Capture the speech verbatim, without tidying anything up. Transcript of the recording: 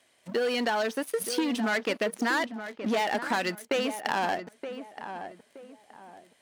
billion dollars. This is huge market. That's not yet a crowded space. Uh,